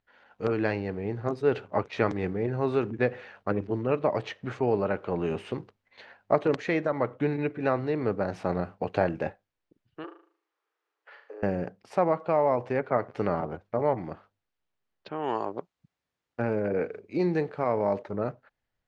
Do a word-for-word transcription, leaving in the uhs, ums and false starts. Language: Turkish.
Öğlen yemeğin hazır, akşam yemeğin hazır. Bir de, hani, bunları da açık büfe olarak alıyorsun. Atıyorum şeyden bak, gününü planlayayım mı ben sana otelde? Hı. Eee, sabah kahvaltıya kalktın abi, tamam mı? Tamam abi. Eee, indin kahvaltına.